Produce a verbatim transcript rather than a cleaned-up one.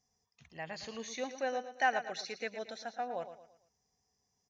La resolución fue adoptada por siete votos a favor.